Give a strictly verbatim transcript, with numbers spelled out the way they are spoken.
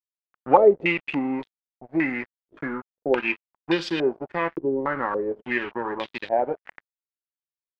Y D P V two forty. This is the top of the line R A S. We are very lucky to have it.